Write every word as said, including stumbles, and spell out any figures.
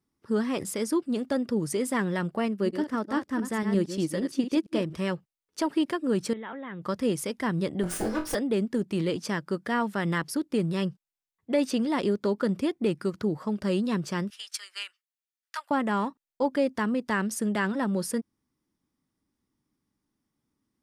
hứa hẹn sẽ giúp những tân thủ dễ dàng làm quen với các thao tác tham gia nhờ chỉ dẫn chi tiết kèm theo. Trong khi các người chơi lão làng có thể sẽ cảm nhận được sự hấp dẫn đến từ tỷ lệ trả cược cao và nạp rút tiền nhanh. Đây chính là yếu tố cần thiết để cược thủ không thấy nhàm chán khi chơi game. Thông qua đó, OK tám mươi tám xứng đáng là một sân